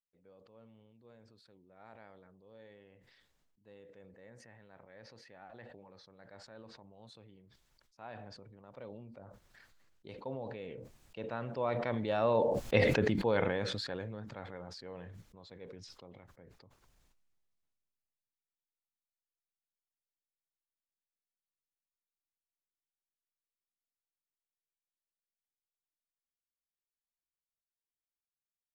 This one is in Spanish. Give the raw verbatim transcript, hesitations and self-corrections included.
Veo a todo el mundo en su celular hablando de, de tendencias en las redes sociales, como lo son la casa de los famosos, y, ¿sabes? Me surgió una pregunta. Y es como que, ¿qué tanto ha cambiado este tipo de redes sociales en nuestras relaciones? No sé qué piensas tú al respecto.